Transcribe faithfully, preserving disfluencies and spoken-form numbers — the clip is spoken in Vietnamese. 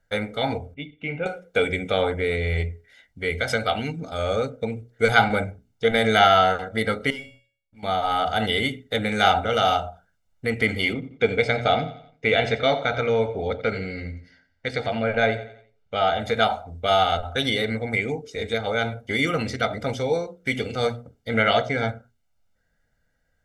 Em có một ít kiến thức tự tìm tòi về về các sản phẩm ở công, cửa hàng mình, cho nên là việc đầu tiên mà anh nghĩ em nên làm đó là nên tìm hiểu từng cái sản phẩm. Thì anh sẽ có catalog của từng cái sản phẩm ở đây, và em sẽ đọc, và cái gì em không hiểu thì em sẽ hỏi anh. Chủ yếu là mình sẽ đọc những thông số tiêu chuẩn thôi. Em đã rõ chưa ha?